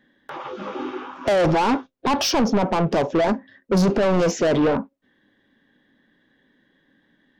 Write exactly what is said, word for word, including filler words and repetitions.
Ewa, patrząc na pantofle, zupełnie serio.